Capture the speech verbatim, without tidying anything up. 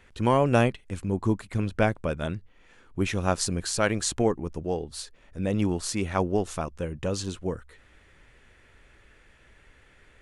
Tomorrow night, if Mokoki comes back by then, we shall have some exciting sport with the wolves, and then you will see how Wolf out there does his work.